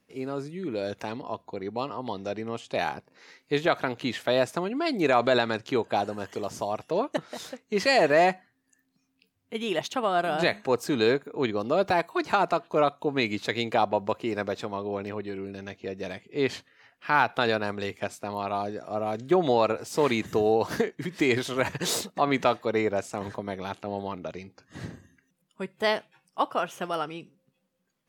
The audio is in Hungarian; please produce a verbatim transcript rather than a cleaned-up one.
én az gyűlöltem akkoriban a mandarinos teát. És gyakran ki is fejeztem, hogy mennyire a belemet kiokádom ettől a szartól, és erre egy éles csavarral jackpot szülők úgy gondolták, hogy hát akkor, akkor mégiscsak inkább abba kéne becsomagolni, hogy örülne neki a gyerek. És hát nagyon emlékeztem arra, arra a gyomor szorító ütésre, amit akkor éreztem, amikor megláttam a mandarint. Hogy te akarsz-e valami